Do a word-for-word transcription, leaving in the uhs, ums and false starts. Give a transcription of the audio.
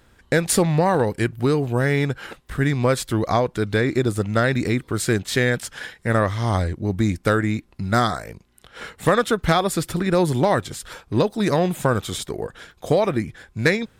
And tomorrow, it will rain pretty much throughout the day. It is a ninety-eight percent chance, and our high will be thirty-nine. Furniture Palace is Toledo's largest locally owned furniture store. Quality, name